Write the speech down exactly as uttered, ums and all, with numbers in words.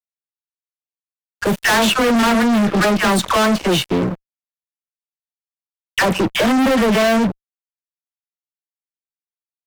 The fascia remodeling can break down scar tissue. At the end of the day,